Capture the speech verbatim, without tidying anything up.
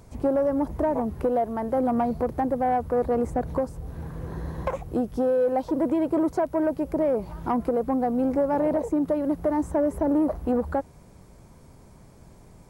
Que lo demostraron, que la hermandad es lo más importante para poder realizar cosas y que la gente tiene que luchar por lo que cree, aunque le pongan mil de barreras, siempre hay una esperanza de salir y buscar.